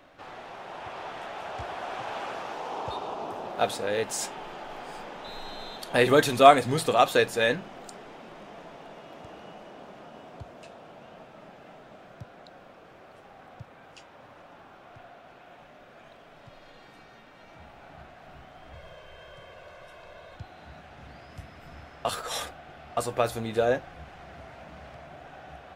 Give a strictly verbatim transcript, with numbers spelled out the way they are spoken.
Abseits. Ich wollte schon sagen, es muss doch abseits sein. Ach Gott. Also Pass von Vidal.